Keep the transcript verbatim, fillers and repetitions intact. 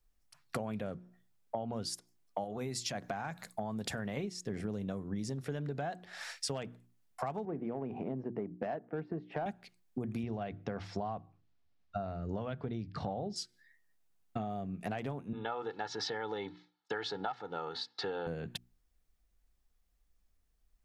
going to almost always check back on the turn ace. There's really no reason for them to bet. So like probably the only hands that they bet versus check would be like their flop uh, low equity calls. Um, and I don't know that necessarily there's enough of those to